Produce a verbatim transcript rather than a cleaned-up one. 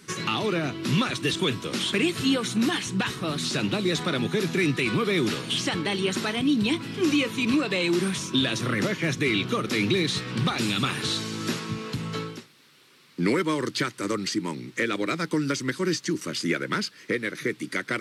Ahora, más descuentos. Precios más bajos. Sandalias para mujer, treinta y nueve euros. Sandalias para niña, diecinueve euros. Las rebajas del Corte Inglés van a más. Nueva horchata Don Simón, elaborada con las mejores chufas y además energética,